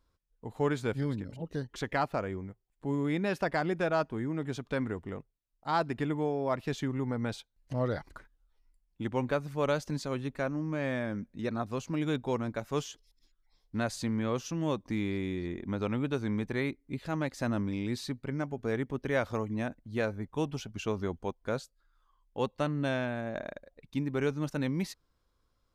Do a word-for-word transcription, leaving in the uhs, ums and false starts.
Χωρίς δεύτερη σκέψη. Okay. Ξεκάθαρα Ιούνιο. Που είναι στα καλύτερά του, Ιούνιο και Σεπτέμβριο πλέον. Άντε και λίγο αρχές Ιουλίου με μέσα. Ωραία. Λοιπόν, κάθε φορά στην εισαγωγή κάνουμε, για να δώσουμε λίγο εικόνα, καθώς να σημειώσουμε ότι με τον Νίκο και τον Δημήτρη είχαμε ξαναμιλήσει πριν από περίπου τρία χρόνια για δικό τους επεισόδιο podcast, όταν ε, εκείνη την περίοδο ήμασταν εμείς